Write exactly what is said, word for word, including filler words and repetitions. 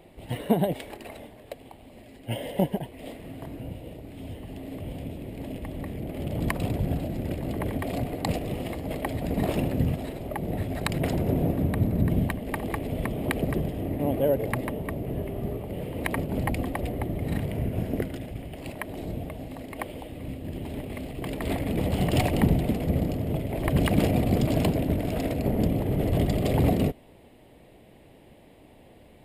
Oh, there it is.